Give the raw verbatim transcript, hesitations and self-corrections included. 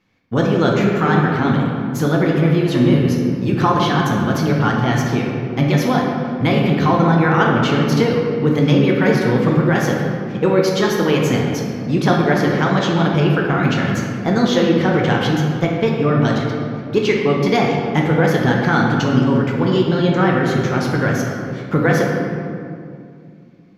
Whether you love true crime or comedy, celebrity interviews or news, you call the shots on what's in your podcast queue. And guess what? Now you can call them on your auto insurance too, with the Name Your Price tool from Progressive. It works just the way it sounds. You tell Progressive how much you want to pay for car insurance, and they'll show you coverage options that fit your budget. Get your quote today at Progressive dot com to join the over twenty-eight million drivers who trust Progressive. Progressive.